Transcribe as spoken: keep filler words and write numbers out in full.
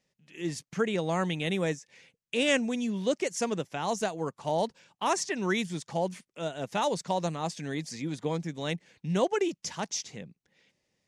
is pretty alarming anyways. And when you look at some of the fouls that were called, Austin Reeves was called, uh, a foul was called on Austin Reeves as he was going through the lane. Nobody touched him.